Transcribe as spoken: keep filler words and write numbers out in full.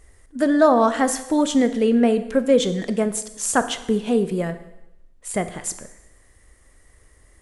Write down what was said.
"The law has fortunately made provision against such behaviour," said Hesper.